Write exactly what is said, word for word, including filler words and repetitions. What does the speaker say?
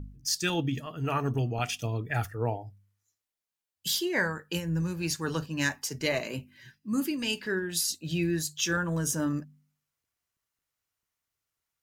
still be an honorable watchdog after all. Here in the movies we're looking at today, movie makers use journalism